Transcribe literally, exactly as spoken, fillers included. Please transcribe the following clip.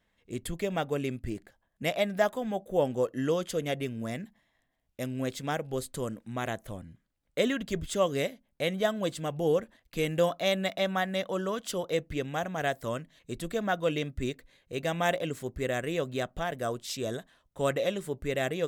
e tuke mag Olimpik. Ne en dhako mokwongo locho nyading'wen e ng'wech mar Boston Marathon. Eliud Kipchoge en jang'wech mabor kendo en ema ne olocho e piem mar marathon e tuke mag Olimpik higa mar elufu piero ariyo gi apar gauchiel kod elufu piero ariyo